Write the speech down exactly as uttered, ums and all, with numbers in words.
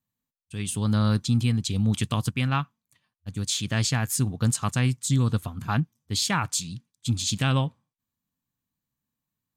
所以说呢，今天的节目就到这边啦，那就期待下次我跟茶斋之友的访谈的下集，敬请期待咯。